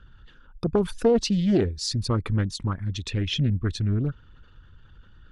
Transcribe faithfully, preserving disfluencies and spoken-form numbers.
Above thirty years since I commenced my agitation in Britannula.